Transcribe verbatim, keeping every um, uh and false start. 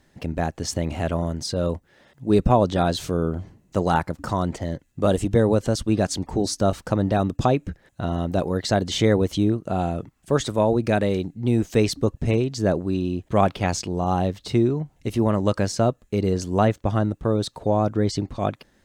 can bat this thing head on. So we apologize for the lack of content, but if you bear with us, we got some cool stuff coming down the pipe uh, that we're excited to share with you. Uh, first of all, we got a new Facebook page that we broadcast live to. If you want to look us up, it is Life Behind the Pros Quad Racing Podcast.